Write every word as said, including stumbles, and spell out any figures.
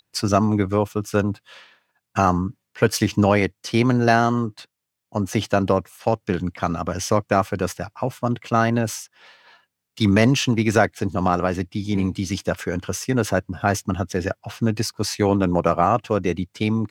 zusammengewürfelt sind, ähm, plötzlich neue Themen lernt und sich dann dort fortbilden kann. Aber es sorgt dafür, dass der Aufwand klein ist. Die Menschen, wie gesagt, sind normalerweise diejenigen, die sich dafür interessieren. Das heißt, man hat sehr, sehr offene Diskussionen, einen Moderator, der die Themen